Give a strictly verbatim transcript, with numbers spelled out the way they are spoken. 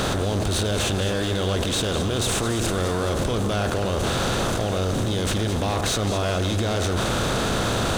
one possession there, you know, like you said, a missed free throw or a put back on a, on a, you know, if you didn't box somebody out, you guys are